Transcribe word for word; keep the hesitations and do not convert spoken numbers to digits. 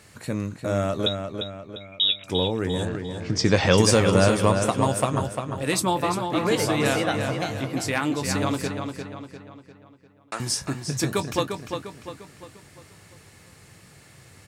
Can, can, uh, uh, uh, uh, glory, yeah. You can see the hills over there as well. Is that Moelfama? It is Moelfama. You can see, uh, yeah. You can see Anglesey, Onagad. It's a good plug, plug, plug, plug, plug.